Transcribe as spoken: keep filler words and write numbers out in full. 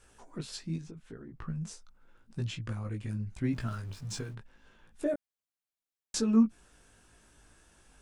Of course, he's a fairy prince. Then she bowed again three times and said, Fair salute.